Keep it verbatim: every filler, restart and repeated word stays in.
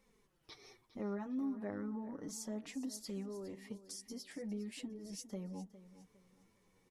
A random variable is said to be stable if its distribution is stable.